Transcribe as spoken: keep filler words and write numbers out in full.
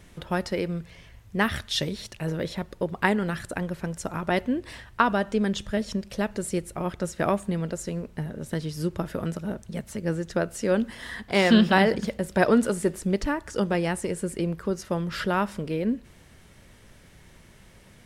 Und heute eben Nachtschicht, also ich habe um ein Uhr nachts angefangen zu arbeiten, aber dementsprechend klappt es jetzt auch, dass wir aufnehmen und deswegen, äh, das ist natürlich super für unsere jetzige Situation, ähm, weil ich, es, bei uns ist es jetzt mittags und bei Yassi ist es eben kurz vorm Schlafengehen.